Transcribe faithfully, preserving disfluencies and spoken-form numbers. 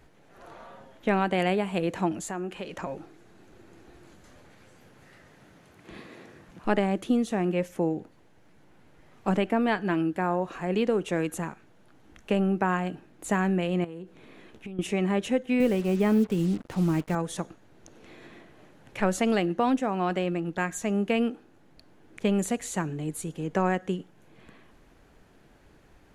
讓我哋咧一起同心祈禱。我哋喺天上嘅父，我哋今日能夠喺呢度聚集敬拜讚美你，完全係出於你嘅恩典同埋救贖。求聖靈幫助我哋明白聖經，認識神你自己多一啲。